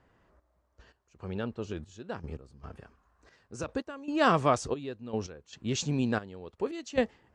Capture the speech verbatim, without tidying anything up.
Przypominam, to Żyd z Żydami rozmawia. Zapytam ja was o jedną rzecz. Jeśli mi na nią odpowiecie,